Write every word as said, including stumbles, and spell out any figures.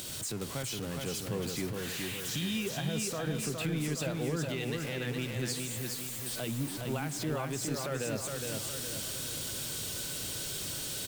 So the question I just posed you, he has started for two years at Oregon, and I mean, his, his uh, last year obviously started